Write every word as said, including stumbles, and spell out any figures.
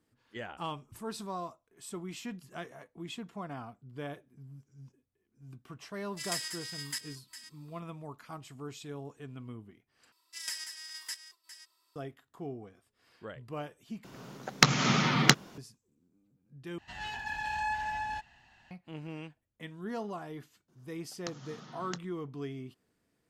Yeah. Um, first of all, so we should I, I, we should point out that th- the portrayal of Gus Grissom is one of the more controversial in the movie. Like, cool with. Right. But he is dope. Mm-hmm. In real life, they said that arguably